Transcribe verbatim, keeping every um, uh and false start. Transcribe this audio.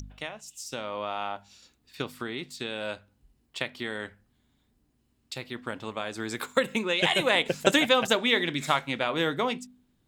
podcast. So uh, feel free to check your check your parental advisories accordingly. Anyway, the three films that we are going to be talking about, we are going to